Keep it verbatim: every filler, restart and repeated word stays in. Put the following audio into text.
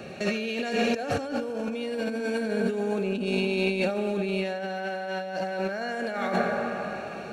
الذين اتخذوا من دونه أولياء